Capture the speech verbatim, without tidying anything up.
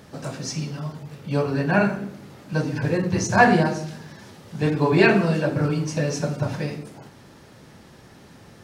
y ordenar las diferentes áreas del gobierno de la provincia de Santa Fe.